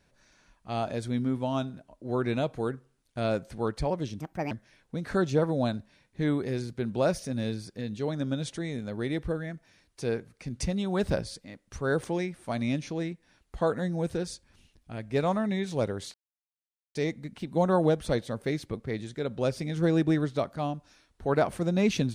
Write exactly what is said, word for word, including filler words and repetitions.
Uh, as we move onward and upward uh, through our television program, we encourage everyone who has been blessed and is enjoying the ministry and the radio program to continue with us prayerfully, financially, partnering with us. Uh, get on our newsletters. Stay, keep going to our websites, our Facebook pages. Go to blessing israeli believers dot com, poured out for the nations